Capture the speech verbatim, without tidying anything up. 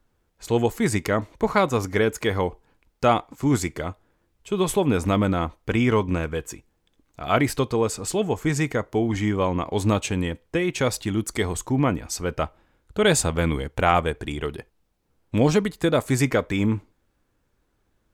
Slovo fyzika pochádza z gréckeho ta fyzika, čo doslovne znamená prírodné veci. A Aristoteles slovo fyzika používal na označenie tej časti ľudského skúmania sveta, ktoré sa venuje práve prírode. Môže byť teda fyzika tým,